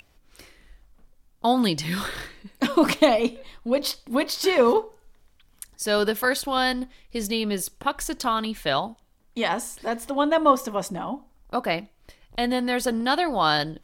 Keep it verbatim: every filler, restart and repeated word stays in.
Only two. Okay. Which which two? So the first one, his name is Punxsutawney Phil. Yes, that's the one that most of us know. Okay. And then there's another one